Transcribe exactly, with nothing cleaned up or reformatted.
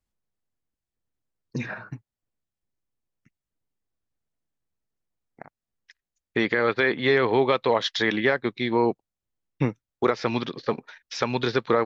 ठीक है, वैसे ये होगा तो ऑस्ट्रेलिया, क्योंकि वो हम्म, पूरा समुद्र सम, समुद्र से पूरा